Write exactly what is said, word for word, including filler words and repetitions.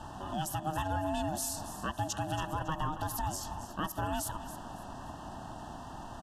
Este guvernul minus. Atunci când vine vorba de autostrăzi, ați promis-o.